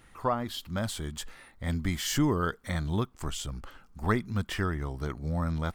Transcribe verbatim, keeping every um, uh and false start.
Christ message, and be sure and look for some great material that Warren left